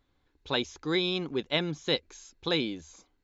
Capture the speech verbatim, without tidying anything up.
Play Screen with M six, please.